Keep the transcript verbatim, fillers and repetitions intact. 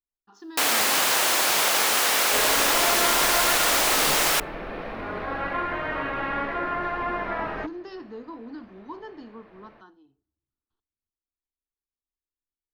아침에 근데 내가 오늘 먹었는데 이걸 몰랐다니.